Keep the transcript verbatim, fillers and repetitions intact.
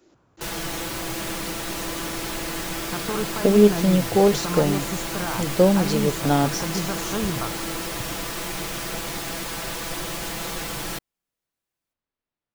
Улица Никольская, дом девятнадцать.